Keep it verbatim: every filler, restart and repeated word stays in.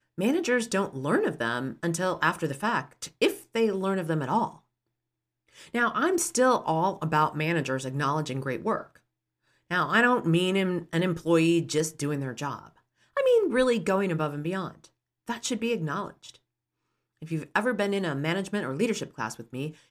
Managers don't learn of them until after the fact, if they learn of them at all. Now, I'm still all about managers acknowledging great work. Now, I don't mean an employee just doing their job. I mean really going above and beyond. That should be acknowledged. If you've ever been in a management or leadership class with me,